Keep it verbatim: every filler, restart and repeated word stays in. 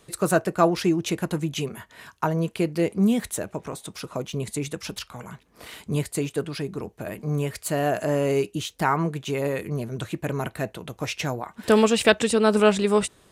dziecko zatyka uszy i ucieka, to widzimy. Ale niekiedy nie chce po prostu przychodzić, nie chce iść do przedszkola, nie chce iść do dużej grupy, nie chce y, iść tam, gdzie, nie wiem, do hipermarketu, do kościoła. To może świadczyć o nadwrażliwości